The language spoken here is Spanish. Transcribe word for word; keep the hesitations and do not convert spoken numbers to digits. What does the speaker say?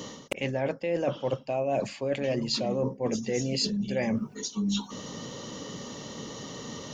El arte de la portada fue realizado por Dennis Drew.